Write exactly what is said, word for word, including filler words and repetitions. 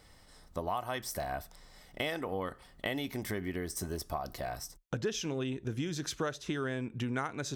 the Lot Hype staff, and or any contributors to this podcast. Additionally, the views expressed herein do not necessarily